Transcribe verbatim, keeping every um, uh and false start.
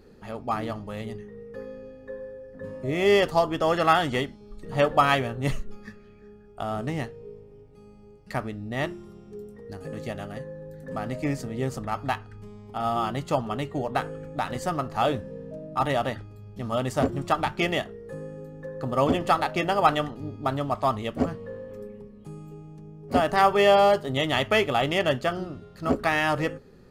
heo bài dòng về nha ê thôi video cho lá vậy heo bài mà nha ờ nè cabinet là cái đôi chân đang ấy mà nó cứ sử dụng sầm đạp đạn ờ nó chồm mà nó cuột đạn đạn đi sân bàn thờ ở đây ở đây nhưng mà ở đây sân nhưng trong đạn kia nè cầm đầu nhưng trong đạn kia nó các bạn nhom bạn nhom mà toàn hiệp quá tại thao bây nhảy nhảy pe cái lại nè là chân nó ca riệp